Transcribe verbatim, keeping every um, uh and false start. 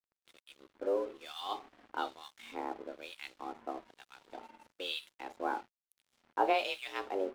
improve your uh, vocabulary and also the speed as well. Okay, if you have any